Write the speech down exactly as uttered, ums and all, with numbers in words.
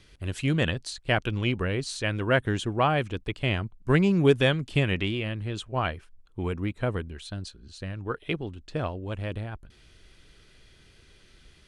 In a few minutes, Captain Leebrace and the wreckers arrived at the camp, bringing with them Kennedy and his wife, who had recovered their senses and were able to tell what had happened.